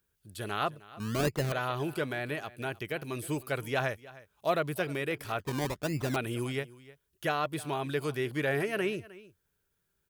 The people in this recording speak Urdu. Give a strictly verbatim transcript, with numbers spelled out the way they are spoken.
جناب، میں کہہ رہا ہوں کہ میں نے اپنا ٹکٹ منسوخ کر دیا ہے اور ابھی تک میرے کھاتے میں رقم جمع نہیں ہوئی ہے۔ کیا آپ اس معاملے کو دیکھ بھی رہے ہیں یا نہیں؟